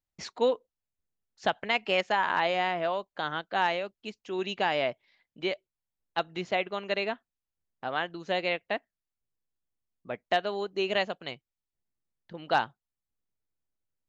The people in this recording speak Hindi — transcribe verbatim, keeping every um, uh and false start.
इसको सपना कैसा आया है और कहाँ का आया है और किस चोरी का आया है, ये अब डिसाइड कौन करेगा? हमारा दूसरा कैरेक्टर भट्टा तो वो देख रहा है सपने, ठुमका।